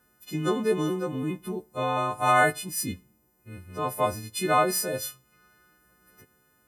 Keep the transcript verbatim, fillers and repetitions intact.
que não demanda muito a, a arte em si. Uhum. Então a fase de tirar o excesso.